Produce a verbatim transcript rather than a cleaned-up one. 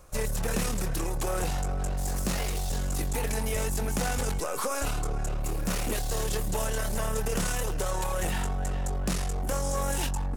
Я тебя любит другой, теперь для нее я самый самый плохой. Мне тоже больно, но выбираю долой. Долой,